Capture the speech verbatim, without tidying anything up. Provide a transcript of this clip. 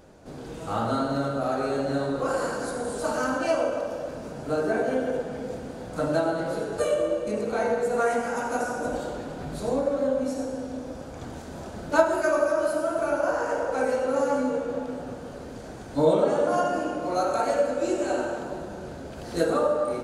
Tanahnya, karyanya, wah susah angel. Belajarnya tendangannya itu kayu bisa naik ke atas. Solo yang bisa. Tapi kalau kamu Sumatera lain, tarian Melayu, mulai lagi, mulai tarian gembira, ya toh.